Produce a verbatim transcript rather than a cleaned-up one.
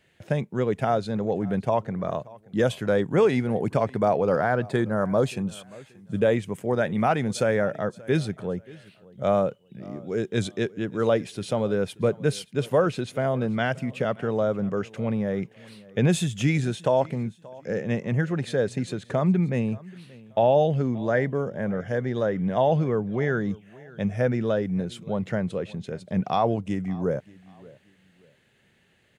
I think really ties into what we've been talking about yesterday, really even what we talked about with our attitude and our emotions the days before that. And you might even say our, our physically uh, is, it, it relates to some of this. But this, this verse is found in Matthew chapter eleven, verse twenty-eight. And this is Jesus talking. And, and here's what he says. He says, "Come to me, all who labor and are heavy laden, all who are weary and heavy laden," as one translation says, "and I will give you rest."